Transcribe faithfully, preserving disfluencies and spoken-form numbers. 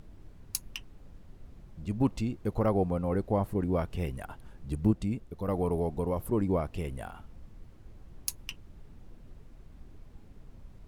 Djibouti ikoragwo mwena ũrĩkũ wa bũrũri wa Kenya? Djibouti ikoragwo rũgongo rwa bũrũri wa Kenya.